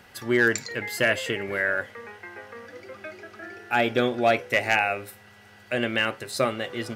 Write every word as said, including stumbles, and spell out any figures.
this weird obsession where I don't like to have an amount of sun that isn't